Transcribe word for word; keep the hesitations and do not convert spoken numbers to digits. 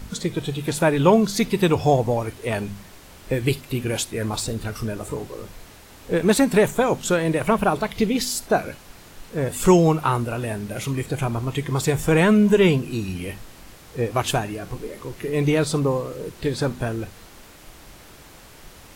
Jag tycker Sverige långsiktigt då har varit en eh, viktig röst i en massa internationella frågor. Eh, men sen träffar jag också en del, framförallt aktivister eh, från andra länder som lyfter fram att man tycker man ser en förändring i eh, vart Sverige är på väg. Och en del som då till exempel